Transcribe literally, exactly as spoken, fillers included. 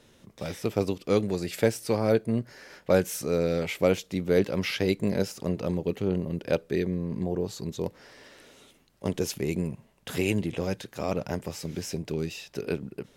Weißt du, versucht irgendwo sich festzuhalten, weil's, äh, weil die Welt am Shaken ist und am Rütteln und Erdbeben-Modus und so. Und deswegen drehen die Leute gerade einfach so ein bisschen durch.